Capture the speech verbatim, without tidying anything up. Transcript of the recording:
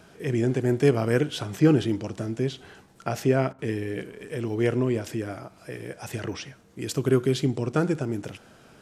evidentemente va a haber sanciones importantes hacia eh, el gobierno y hacia, eh, hacia Rusia. Y esto creo que es importante también trasladar.